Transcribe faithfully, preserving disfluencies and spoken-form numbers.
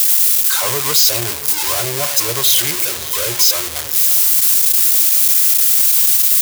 covered with sand, running up Little Street in bright sunlight.